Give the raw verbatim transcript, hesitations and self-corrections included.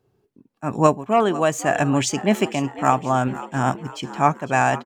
uh, what probably was a, a more significant problem, uh, which you talk about,